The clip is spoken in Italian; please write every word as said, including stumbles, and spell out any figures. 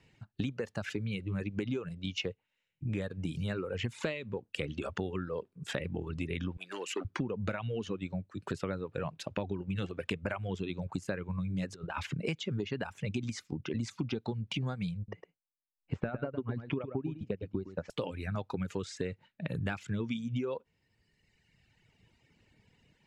libertà femminile di una ribellione, dice Gardini. Allora c'è Febo, che è il dio Apollo. Febo vuol dire il luminoso, il puro, bramoso di conquistare, in questo caso però so, poco luminoso perché bramoso di conquistare con in mezzo Dafne, e c'è invece Dafne che gli sfugge, gli sfugge continuamente. È stata data una lettura politica di questa storia, no? Come fosse eh, Dafne Ovidio.